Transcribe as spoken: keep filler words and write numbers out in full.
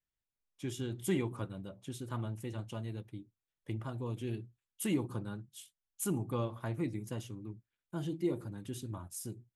就是最有可能的，就是他们非常专业的评评判过，就是最有可能字母哥还会留在雄鹿，但是第二可能就是马刺，